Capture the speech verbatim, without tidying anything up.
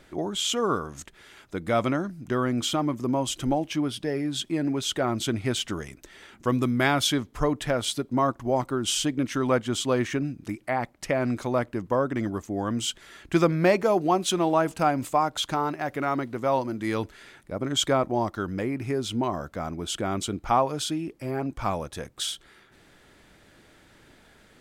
or served the governor during some of the most tumultuous days in Wisconsin history. From the massive protests that marked Walker's signature legislation, the Act ten collective bargaining reforms, to the mega once-in-a-lifetime Foxconn economic development deal, Governor Scott Walker made his mark on Wisconsin policy and politics.